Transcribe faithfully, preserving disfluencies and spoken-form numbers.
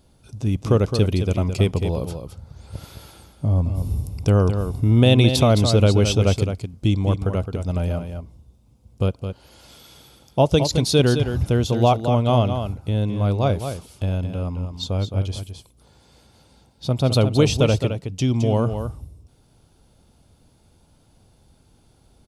the productivity, the productivity that I'm that capable, I'm capable of. of. Um, um, there, are there are many, many times, times that I wish that I, wish that I could be more productive, productive than I am. I am. But, but all things, all things considered, considered, there's, there's a lot, a lot going, going on in, in my life. life. And, and um, um, so, I, so I, just, I just... Sometimes, sometimes I wish, I wish that, I that I could do more, more